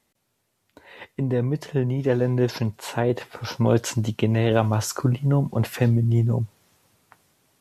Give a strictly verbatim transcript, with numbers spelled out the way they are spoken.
In der mittelniederländischen Zeit verschmolzen die Genera Maskulinum und Femininum.